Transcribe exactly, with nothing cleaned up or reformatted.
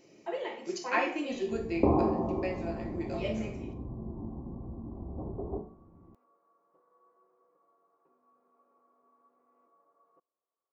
I mean, like, it's which I think is a good thing, but it depends on like with all. Yeah, exactly.